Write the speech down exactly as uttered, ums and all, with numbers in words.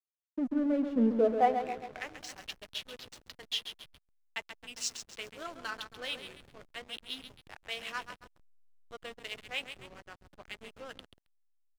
Nations will thank you. And such gratuitous attention. At least they will not blame you for any evil that may happen, whether they thank you or not for any good.